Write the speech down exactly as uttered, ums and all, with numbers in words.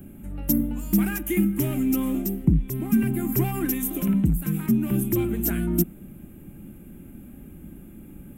But I keep going on, more like a rolling stone, cause I have no stopping time.